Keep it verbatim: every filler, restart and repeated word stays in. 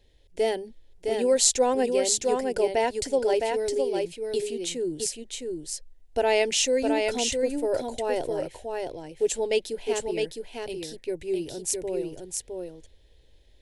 Then, then when you are strong again, you, are strong you can again, go back to the life you are leading, if you choose. If you choose. But I am sure you but I am come sure to prefer, a, quiet prefer life, a quiet life, which will make you happier, which will make you happier and keep your beauty, and keep unspoiled. Your beauty unspoiled.